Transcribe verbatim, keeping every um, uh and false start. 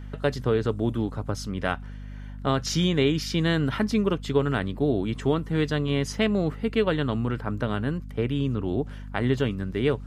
까지 더해서 모두 갚았습니다. 어, 지인 A씨는 한진그룹 직원은 아니고 이 조원태 회장의 세무 회계 관련 업무를 담당하는 대리인으로 알려져 있는데요.